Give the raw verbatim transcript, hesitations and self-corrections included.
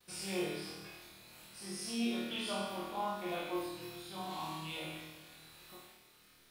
Ceci est plus important que la Constitution en mieux.